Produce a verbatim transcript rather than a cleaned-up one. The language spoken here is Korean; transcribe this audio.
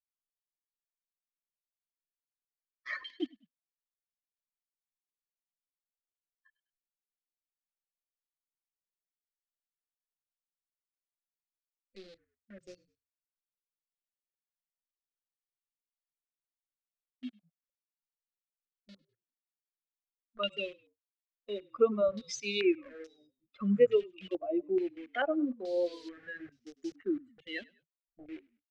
네, 맞아요. 맞아요. 어, 그러면 혹시 어, 경제적인 거 말고 뭐 다른 거는 뭐 목표 있으세요? 뭐